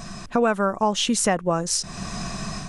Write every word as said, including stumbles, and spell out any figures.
However, all she said was,